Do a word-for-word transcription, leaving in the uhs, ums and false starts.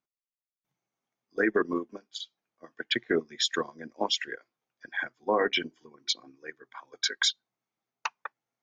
Labor movements are particularly strong in Austria and have large influence on labor politics.